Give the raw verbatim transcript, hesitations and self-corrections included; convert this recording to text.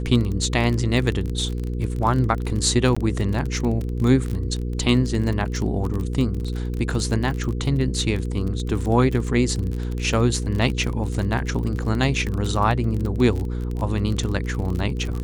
opinion stands in evidence, if one but consider with the natural movement tends in the natural order of things, because the natural tendency of things devoid of reason shows the nature of the natural inclination residing in the will of an intellectual nature.